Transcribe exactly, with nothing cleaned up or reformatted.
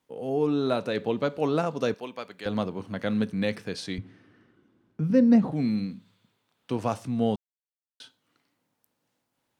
όλα τα υπόλοιπα, πολλά από τα υπόλοιπα επαγγέλματα που έχουν να κάνουν με την έκθεση, δεν έχουν το βαθμό